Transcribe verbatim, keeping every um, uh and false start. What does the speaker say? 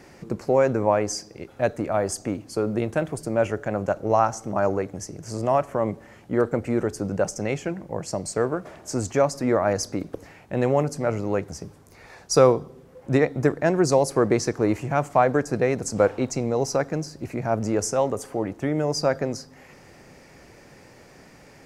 Deploy a device at the I S P. So the intent was to measure kind of that last mile latency. This is not from your computer to the destination or some server. This is just to your I S P. And they wanted to measure the latency. So the, the end results were basically, if you have fiber today, that's about eighteen milliseconds. If you have D S L, that's forty-three milliseconds.